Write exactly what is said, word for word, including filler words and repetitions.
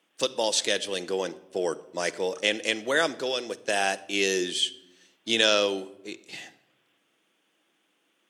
football scheduling going forward, Michael. And and where I'm going with that is, you know,